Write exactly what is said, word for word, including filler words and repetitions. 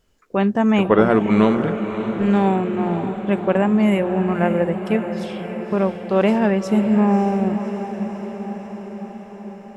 Cuéntame, ¿Recuerdas algún nombre? no, no, recuérdame de uno, la verdad es que por autores a veces no,